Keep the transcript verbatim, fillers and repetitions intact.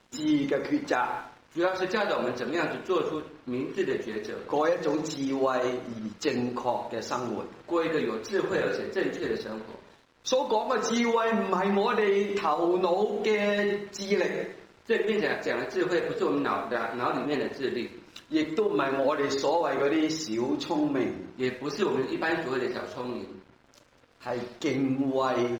智嘅抉擇，主要是教導我們怎麼樣去做出明智的抉擇，過一種智慧而正確嘅生活，過一個有智慧而且正確嘅生活。所講嘅智慧唔係我哋頭腦嘅智力，即係邊講講嘅智慧，不是我們腦的腦裡面的智力，亦都唔係我哋所謂嗰啲小聰明，也不是我們一般所謂的小聰明，係敬畏